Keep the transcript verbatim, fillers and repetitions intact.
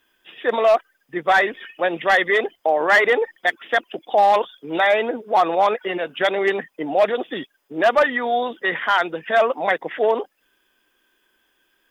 similar device when driving or riding, except to call nine one one in a genuine emergency. Never use a handheld microphone